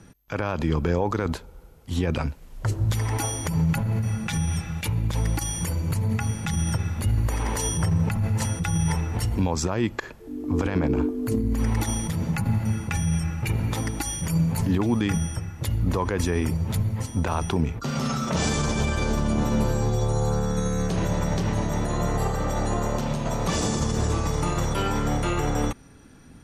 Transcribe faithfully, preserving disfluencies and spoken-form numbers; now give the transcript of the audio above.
Radio Beograd jedan. Mozaik vremena. Ljudi, događaji, datumi.